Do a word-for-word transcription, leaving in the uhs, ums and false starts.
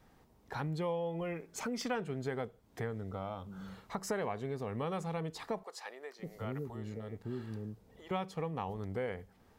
감정을 상실한 존재가 되었는가, 음. 학살의 와중에서 얼마나 사람이 차갑고 잔인해진가를 보여주는 일화처럼 나오는데